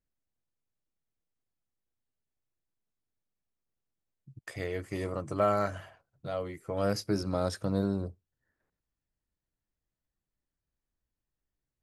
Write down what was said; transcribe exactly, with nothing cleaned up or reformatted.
Ok, ok, de pronto la, la ubico más, pues más con el...